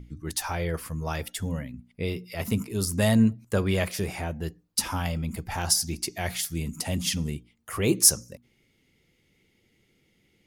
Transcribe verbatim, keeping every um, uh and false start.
retire from live touring. It, I think it was then that we actually had the time and capacity to actually intentionally create something.